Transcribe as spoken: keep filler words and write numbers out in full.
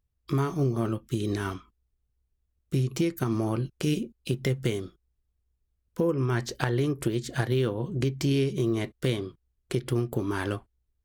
ma ongolo pii nam. Pii tye ka mol ki ite pem. Pol mac alingtwic aryo gitye inget pem ki tung kumalo.